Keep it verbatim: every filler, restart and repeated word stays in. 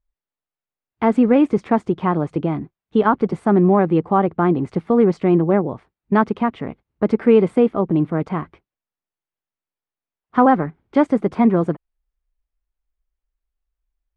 As he raised his trusty catalyst again, he opted to summon more of the aquatic bindings to fully restrain the werewolf, not to capture it, but to create a safe opening for attack. However, just as the tendrils of